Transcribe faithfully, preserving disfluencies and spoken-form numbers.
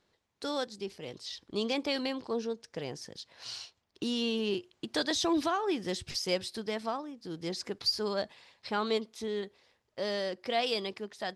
Todos diferentes. Ninguém tem o mesmo conjunto de crenças. E, e todas são válidas, percebes? Tudo é válido, desde que a pessoa realmente uh, creia naquilo que está